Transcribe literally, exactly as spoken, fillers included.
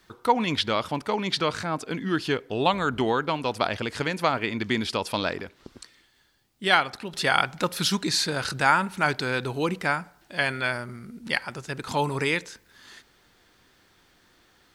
Koningsdag, want Koningsdag gaat een uurtje langer door dan dat we eigenlijk gewend waren in de binnenstad van Leiden. Ja, dat klopt. Ja. Dat verzoek is uh, gedaan vanuit de, de horeca en um, ja, dat heb ik gehonoreerd.